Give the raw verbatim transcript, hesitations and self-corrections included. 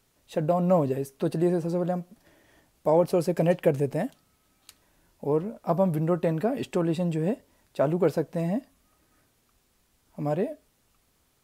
Shut down ना हो जाए। तो चलिए सबसे पहले हम पावर सोर्स से कनेक्ट कर देते हैं और अब हम विंडो टेन का इंस्टॉलेशन जो है चालू कर सकते हैं हमारे